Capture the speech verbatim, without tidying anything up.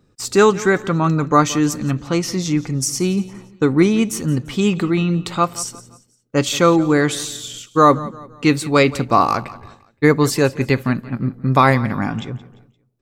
still drift among the brushes, and in places you can see the reeds and the pea-green tufts that show where scrub gives way to bog. You're able to see like the different environment around you.